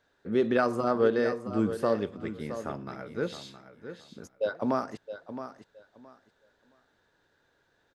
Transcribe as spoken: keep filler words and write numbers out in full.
Ve biraz daha böyle biraz daha duygusal böyle yapıdaki duygusal yapıdaki insanlardır. insanlardır. Mesela ama işte ama işte ama